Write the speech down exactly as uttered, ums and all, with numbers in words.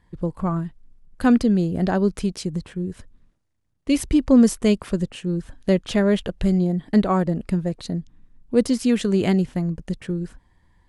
People cry, "Come to me, and I will teach you the truth." These people mistake for the truth their cherished opinion and ardent conviction, which is usually anything but the truth.